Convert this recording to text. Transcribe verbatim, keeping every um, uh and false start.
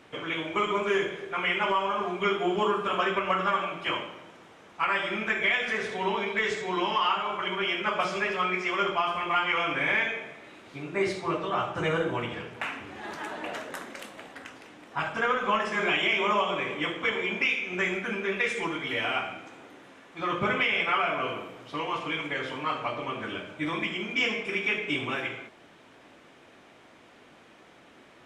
பிள்ளைங்க உங்களுக்கு வந்து நம்ம என்ன வாங்கணும், உங்களுக்கு ஒவ்வொருத்தர் மதிப்பெண் மட்டும் தான் நமக்கு முக்கியம். ஆனா இந்த கேர்ள்ஸ் ஸ்கூலும் இந்திய ஸ்கூலும் ஆரம்ப பள்ளிக்கூடம் என்ன பர்சன்டேஜ் வாங்கிச்சு, எவ்வளவு பாஸ் பண்றாங்க எவ்வளவுன்னு இந்திய ஸ்கூலை தவிர அத்தனை பேர் கவனிக்கிறாங்க. அத்தனை பேர் கவனிச்சிருக்காங்க. ஏன் இவ்வளவு வாங்குது? எப்ப இந்திய இந்த இந்திய ஸ்கூல் இருக்கு இல்லையா, இதோட பெருமையை என்னால சுலபமா சொல்லிட முடியாது. சொன்னா அது பத்து மந்த் இல்லை. இது வந்து இந்தியன் கிரிக்கெட் டீம் மாதிரி.